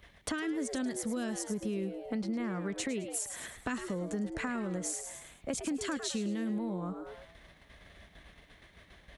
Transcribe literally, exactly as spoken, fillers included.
Time has done its worst with you, and now retreats, baffled and powerless. It can touch you no more.